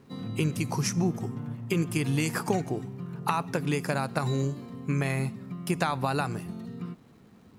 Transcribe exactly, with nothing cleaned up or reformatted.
इनकी खुशबू को, इनके लेखकों को आप तक लेकर आता हूँ मैं किताब वाला में।